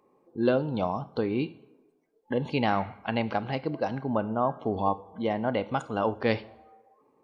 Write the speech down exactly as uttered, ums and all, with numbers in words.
lớn nhỏ tùy ý. Đến khi nào anh em cảm thấy cái bức ảnh của mình nó phù hợp và nó đẹp mắt là ok.